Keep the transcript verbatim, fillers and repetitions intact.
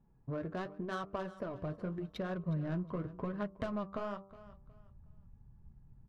वर्गात नापास जावपाचो विचार भंयान कडकड हाडटा म्हाका.